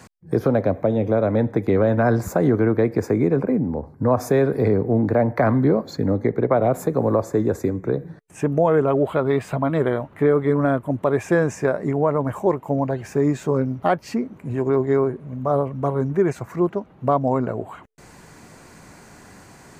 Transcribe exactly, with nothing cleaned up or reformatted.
Es una campaña claramente que va en alza y yo creo que hay que seguir el ritmo. No hacer eh, un gran cambio, sino que prepararse como lo hace ella siempre. Se mueve la aguja de esa manera. Creo que en una comparecencia igual o mejor como la que se hizo en Achi, yo creo que va, va a rendir esos frutos, va a mover la aguja.